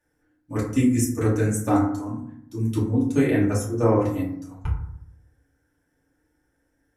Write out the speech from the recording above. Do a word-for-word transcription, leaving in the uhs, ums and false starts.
Mortigis protestanton dum tumultoj en la Suda Oriento.